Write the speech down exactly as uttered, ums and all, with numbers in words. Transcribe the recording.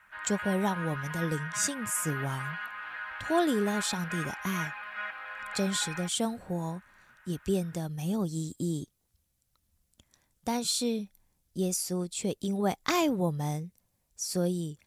就会让我们的灵性死亡，脱离了上帝的爱，真实的生活也变得没有意义。但是耶稣却因为爱我们，所以